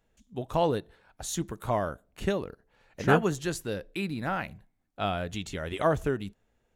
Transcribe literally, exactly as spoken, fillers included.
we'll call it a supercar killer. And sure. that was just the eighty-nine uh, G T R, the R thirty.